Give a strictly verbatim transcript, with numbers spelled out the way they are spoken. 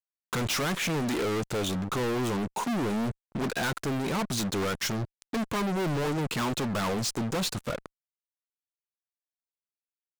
Contraction of the Earth as it goes on cooling would act in the opposite direction and probably more than counterbalance the dust effect.